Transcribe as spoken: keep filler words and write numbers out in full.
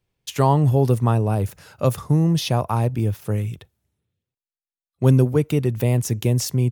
Stronghold of my life, of whom shall I be afraid? When the wicked advance against me